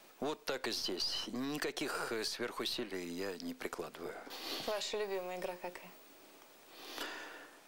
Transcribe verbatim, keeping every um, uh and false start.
Вот так и здесь. Никаких сверхусилий я не прикладываю. Ваша любимая игра какая?